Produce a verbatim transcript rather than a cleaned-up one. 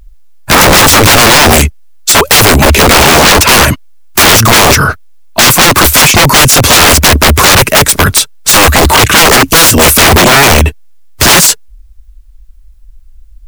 Have it professionally so everyone can benefit over time. This is Grainger, offering professional-grade supplies backed by product experts so you can quickly and easily find what you need. Plus,